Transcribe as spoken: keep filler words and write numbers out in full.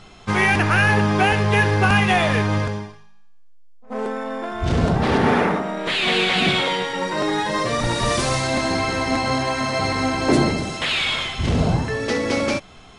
It has been decided!